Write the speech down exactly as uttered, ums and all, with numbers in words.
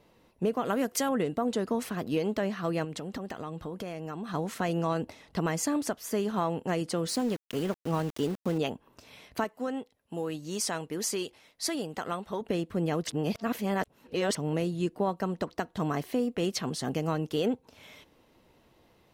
美國紐約州聯邦最高法院對後任總統特朗普嘅掩口費案同埋三十四項偽造商業記錄案件判刑。法官梅爾尚表示，雖然特朗普被判有罪，亦有從未遇過咁獨特同埋非比尋常嘅案件。